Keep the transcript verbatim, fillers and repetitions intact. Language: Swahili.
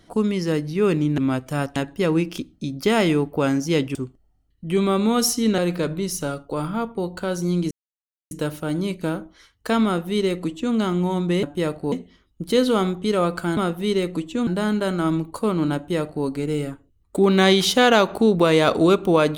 kumi za jioni na Jumatatu, na pia wiki ijayo kuanzia juu Jumamosi na kabisa. Kwa hapo kazi nyingi zitafanyika kama vile kuchunga ng'ombe na pia ku mchezo wa mpira wa kama vile kuchunga ndanda na mkono na pia kuogelea. Kuna ishara kubwa ya uwepo wa